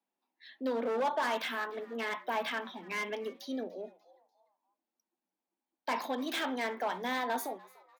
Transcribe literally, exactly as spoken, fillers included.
หนูรู้ว่าปลายทางมันงานปลายทางของงานมันอยู่ที่หนูแต่คนที่ทำงานก่อนหน้าแล้วส่ง